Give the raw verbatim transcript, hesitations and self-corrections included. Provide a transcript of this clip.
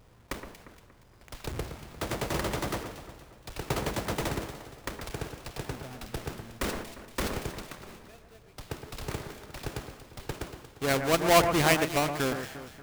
Yeah, one walked behind the bunker.